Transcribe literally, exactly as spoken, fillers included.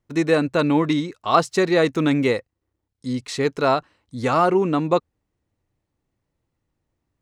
ಬೆಳ್ದಿದೆ ಅಂತ ನೋಡಿ ಆಶ್ಚರ್ಯ ಆಯ್ತು ನಂಗೆ. ಈ ಕ್ಷೇತ್ರ ಯಾರೂ ನಂಬಕ್